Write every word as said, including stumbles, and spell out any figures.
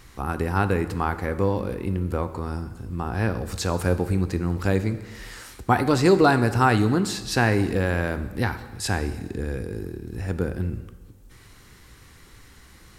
A D H D te maken hebben, in welke, maar, hè, of het zelf hebben of iemand in hun omgeving. Maar ik was heel blij met High Humans. Zij, uh, ja, zij uh, hebben een